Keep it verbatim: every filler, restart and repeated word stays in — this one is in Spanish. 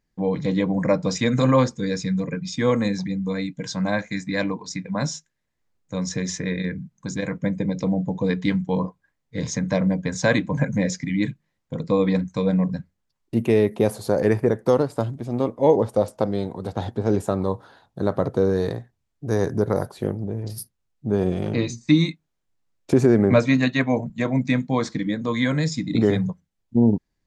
o ya llevo un rato haciéndolo, estoy haciendo revisiones, viendo ahí personajes, diálogos y demás. Entonces, eh, pues de repente me toma un poco de tiempo el sentarme a pensar y ponerme a escribir, pero todo bien, todo en orden. ¿Y qué, qué haces? O sea, ¿eres director? ¿Estás empezando o, o estás también, o te estás especializando en la parte de, de, de redacción? De, de... Eh, sí, Sí, sí, dime. más bien ya llevo, llevo un tiempo escribiendo guiones y Bien. dirigiendo. Mm.